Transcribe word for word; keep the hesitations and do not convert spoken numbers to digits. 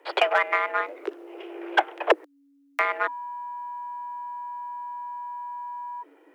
District one nine one. nine one.